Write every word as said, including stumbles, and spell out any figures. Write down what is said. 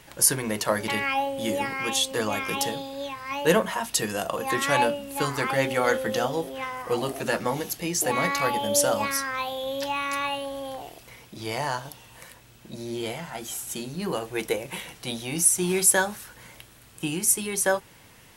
assuming they targeted you, which they're likely to. They don't have to, though. If they're trying to fill their graveyard for Delve, or look for that moment's peace, they might target themselves. Yeah. Yeah, I see you over there. Do you see yourself? Do you see yourself?